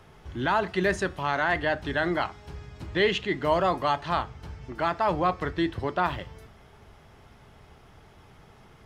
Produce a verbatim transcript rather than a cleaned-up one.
लाल किले से फहराया गया तिरंगा देश की गौरव गाथा गाता हुआ प्रतीत होता है।